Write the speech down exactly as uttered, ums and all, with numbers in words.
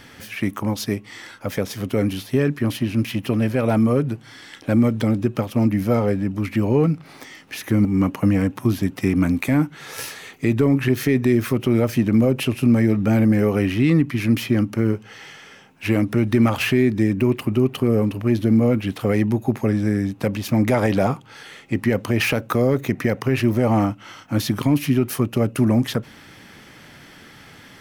J'ai commencé à faire ces photos industrielles, puis ensuite je me suis tourné vers la mode, la mode dans le département du Var et des Bouches-du-Rhône, puisque ma première épouse était mannequin. Et donc j'ai fait des photographies de mode, surtout de maillots de bain, les meilleures origines, et puis je me suis un peu... J'ai un peu démarché des, d'autres, d'autres entreprises de mode. J'ai travaillé beaucoup pour les établissements Garella. Et puis après, Chacoc. Et puis après, j'ai ouvert un, un grand studio de photo à Toulon qui s'appelle